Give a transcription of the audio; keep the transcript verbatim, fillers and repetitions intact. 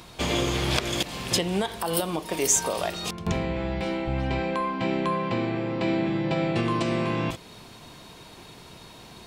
చిన్న అల్లం ముక్క తీసుకోవాలి.